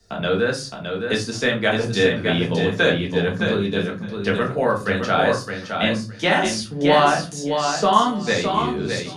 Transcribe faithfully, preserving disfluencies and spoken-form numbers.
I know this. I know this. It's the same guy that did the Evil Within. He did a completely different, different horror franchise. And guess what song they used?